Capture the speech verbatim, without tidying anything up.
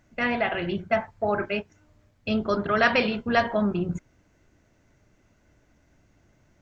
de la revista Forbes encontró la película convincente.